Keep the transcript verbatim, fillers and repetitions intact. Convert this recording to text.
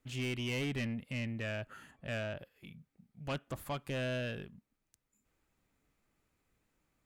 G eighty-eight and and uh, uh, what the fuck uh,